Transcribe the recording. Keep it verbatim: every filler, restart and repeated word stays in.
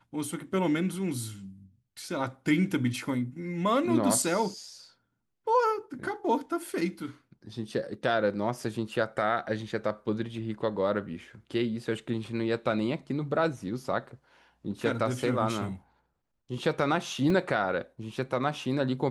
Vamos supor que pelo menos uns, sei lá, trinta Bitcoin. Mano do céu, Nossa. acabou, tá feito. A gente, ia- cara, nossa, a gente já tá, a gente já tá podre de rico agora, bicho. Que isso, eu acho que a gente não ia estar nem aqui no Brasil, saca? A gente já Cara, tá, sei lá, definitivamente na, não. a gente já tá na China, cara. A gente já tá na China ali